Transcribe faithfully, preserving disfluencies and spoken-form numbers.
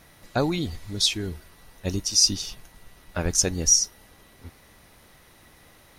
Ah oui, monsieur, elle est ici, avec sa nièce.